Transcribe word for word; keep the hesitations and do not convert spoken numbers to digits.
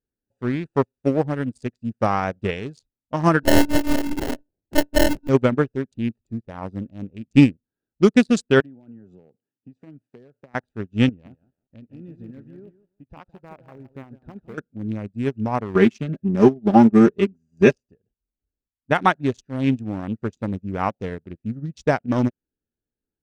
free for four hundred sixty-five days, one hundred November thirteenth, two thousand eighteen. Lucas is thirty-one years old. He's from Fairfax, Virginia, and in his interview, he talks about how he found comfort when the idea of moderation no longer existed. That might be a strange one for some of you out there, but if you reach that moment